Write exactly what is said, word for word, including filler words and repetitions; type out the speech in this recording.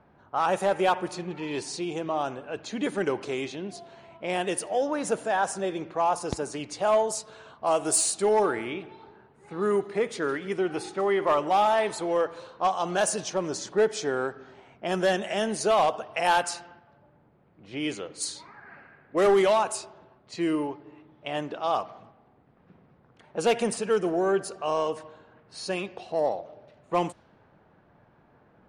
I've had the opportunity to see him on uh, two different occasions, and it's always a fascinating process as he tells uh, the story through picture, either the story of our lives or uh, a message from the Scripture, and then ends up at Jesus, where we ought to end up. As I consider the words of Saint Paul from